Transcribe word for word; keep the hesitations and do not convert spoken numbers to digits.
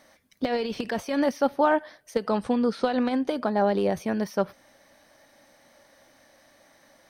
La verificación de software se confunde usualmente con la validación de software.